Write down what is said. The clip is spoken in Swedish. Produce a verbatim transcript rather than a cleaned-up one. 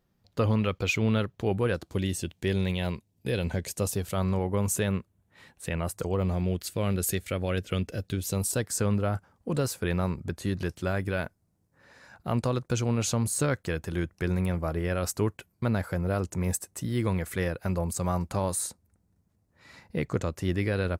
åttahundra personer påbörjat polisutbildningen. Det är den högsta siffran någonsin. Senaste åren har motsvarande siffra varit runt ettusensexhundra och dessförinnan betydligt lägre. Antalet personer som söker till utbildningen varierar stort, men är generellt minst tio gånger fler än de som antas. Ekot har tidigare rapporterat